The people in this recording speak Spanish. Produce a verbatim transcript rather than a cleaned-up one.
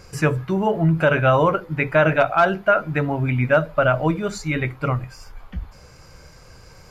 Se obtuvo un cargador de carga alta de movilidad para hoyos y electrones.